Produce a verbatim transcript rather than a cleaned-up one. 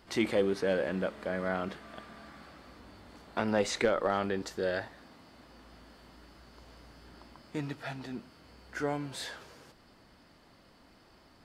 two cables there that end up going around, and they skirt around into their independent drums.